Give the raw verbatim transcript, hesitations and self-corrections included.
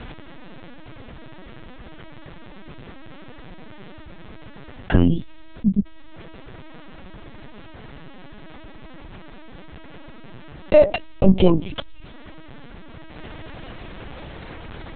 Ay. Eh, okay.